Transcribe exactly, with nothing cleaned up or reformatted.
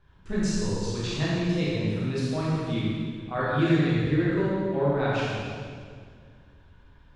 Principles which can be taken from this point of view are either empirical or rational.